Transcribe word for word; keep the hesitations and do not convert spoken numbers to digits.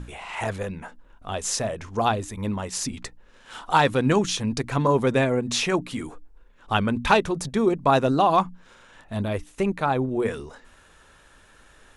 Heaven, I said, rising in my seat. I've a notion to come over there and choke you. I'm entitled to do it by the law, and I think I will.